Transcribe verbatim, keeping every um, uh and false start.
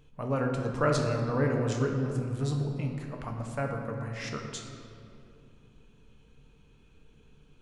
My letter to the president of Laredo was written with invisible ink upon the fabric of my shirt.